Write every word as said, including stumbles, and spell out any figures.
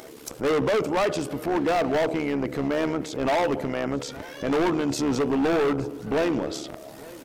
They were both righteous before God, walking in the commandments, in all the commandments and ordinances of the Lord, blameless.